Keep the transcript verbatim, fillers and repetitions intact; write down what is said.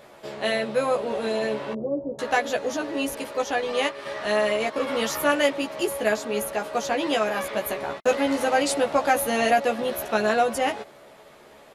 Było, łączył się także Urząd Miejski w Koszalinie, jak również Sanepid i Straż Miejska w Koszalinie oraz P C K. Zorganizowaliśmy pokaz ratownictwa na lodzie.